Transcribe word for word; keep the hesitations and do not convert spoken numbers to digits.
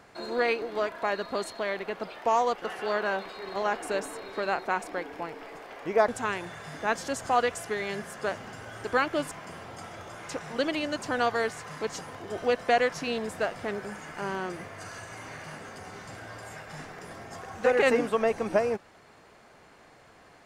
Great look by the post player to get the ball up the floor to Alexis for that fast break point. You got time. That's just called experience, but the Broncos t limiting the turnovers, which with better teams that can um, better that can, teams will make them pay.